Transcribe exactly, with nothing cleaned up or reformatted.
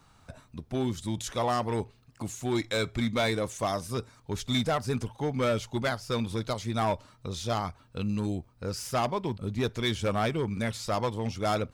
Depois do descalabro que foi a primeira fase, hostilidades entre clubes começam nos oitavos de final já no sábado, dia três de janeiro. Neste sábado vão jogar